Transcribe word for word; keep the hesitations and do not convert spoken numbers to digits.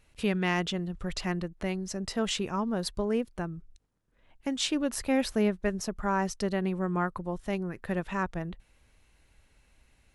She imagined and pretended things until she almost believed them, and she would scarcely have been surprised at any remarkable thing that could have happened.